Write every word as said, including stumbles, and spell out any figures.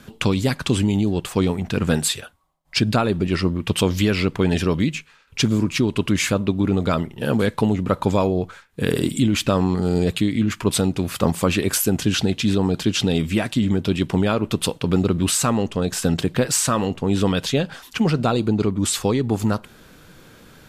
to jak to zmieniło twoją interwencję? Czy dalej będziesz robił to, co wiesz, że powinieneś robić, czy wywróciło to tu świat do góry nogami, nie? Bo jak komuś brakowało iluś tam, jakiego, iluś procentów tam w fazie ekscentrycznej czy izometrycznej w jakiejś metodzie pomiaru, to co? To będę robił samą tą ekscentrykę, samą tą izometrię, czy może dalej będę robił swoje, bo w nat...